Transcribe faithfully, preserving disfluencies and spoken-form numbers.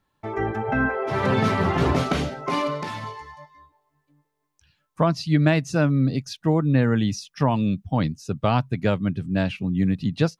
Frans, you made some extraordinarily strong points about the Government of National Unity. Just